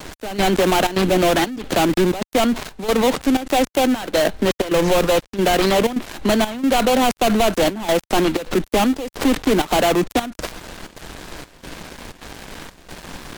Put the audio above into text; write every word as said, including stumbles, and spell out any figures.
Սրանյան Դեմարանի բնորեն Վիկտրամ Ջիմբասյան, որ ողջունեց այս ձեռնարկը, նշելով, որ վերջին տարիներուն մնայուն գաբեր հաստատված են Հայաստանի գերտության թե Սփյուռքի նախարարության